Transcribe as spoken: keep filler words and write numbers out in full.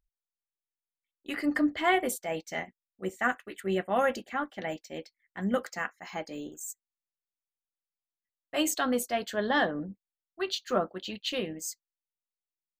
You can compare this data with that which we have already calculated and looked at for head ease. Based on this data alone, which drug would you choose?